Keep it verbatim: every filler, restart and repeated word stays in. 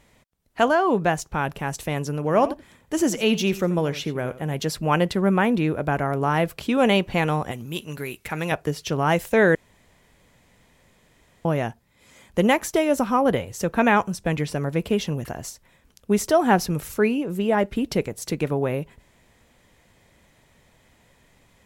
Hello, best podcast fans in the world. This is A G from Mueller, She Wrote, and I just wanted to remind you about our live Q and A panel and meet and greet coming up this July third. Oh yeah. The next day is a holiday, so come out and spend your summer vacation with us. We still have some free V I P tickets to give away.